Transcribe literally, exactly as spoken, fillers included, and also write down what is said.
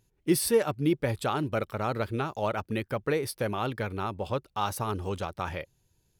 اس سے اپنی پہچان برقرار رکھنا اور اپنے کپڑے استعمال کرنا بہت آسان ہو جاتا ہے۔